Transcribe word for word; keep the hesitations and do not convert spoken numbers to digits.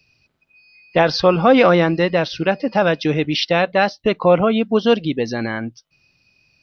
در سالهای آینده در صورت توجه بیشتر دست به کارهای بزرگی بزنند.